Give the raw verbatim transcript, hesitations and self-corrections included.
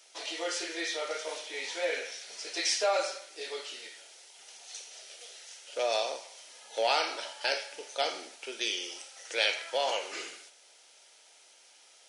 ceux qui veulent s'élever sur la plateforme spirituelle, cette extase évoquée. So, one has to come to the platform